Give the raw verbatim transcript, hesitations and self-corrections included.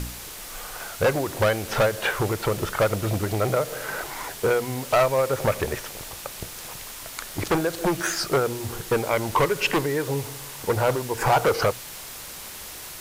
Na gut, mein Zeithorizont ist gerade ein bisschen durcheinander, ähm, aber das macht ja nichts. Ich bin letztens ähm, in einem College gewesen und habe über Vaterschaft